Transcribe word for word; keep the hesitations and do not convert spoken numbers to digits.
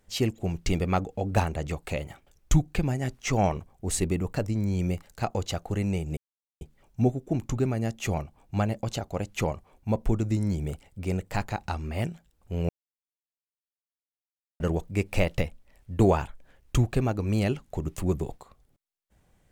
chiel kuom timbe mag oganda jo Kenya. Tuke manyachon osebedo kadhi nyime ka ochakore nene. Moko kuom tuke manyachon mane ochakore chon ma pod dhi nyime gin kaka amen, ng'uadruok gi kete, dwar, tuke mag miel kod thuo dhok.